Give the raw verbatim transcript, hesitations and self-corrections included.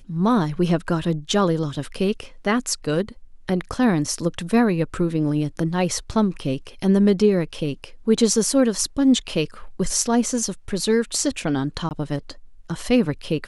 "My, we have got a jolly lot of cake, that's good." And Clarence looked very approvingly at the nice plum cake and the Madeira cake, which is a sort of sponge cake with slices of preserved citron on top of it, a favorite cake